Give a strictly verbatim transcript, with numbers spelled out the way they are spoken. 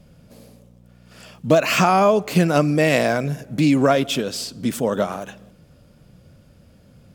But how can a man be righteous before God?